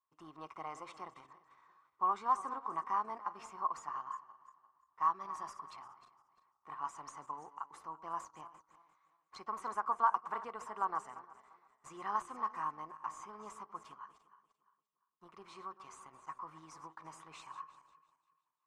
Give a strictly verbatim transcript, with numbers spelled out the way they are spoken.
Tývně, které ze štěrbin. Položila jsem ruku na kámen, abych si ho osahala. Kámen zaskučel. Trhla jsem sebou a ustoupila zpět. Přitom jsem zakopla a tvrdě dosedla na zem. Zírala jsem na kámen a silně se potila. Nikdy v životě jsem takový zvuk neslyšela.